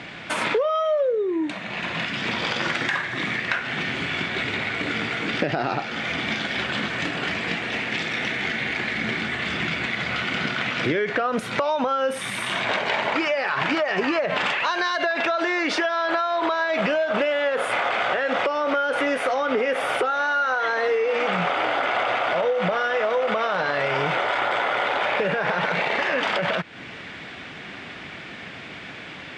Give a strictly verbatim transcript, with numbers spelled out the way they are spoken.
Woo! Here comes Thomas. Yeah, yeah, yeah. Another collision. Oh my goodness. And Thomas is on his side. Oh my, oh my.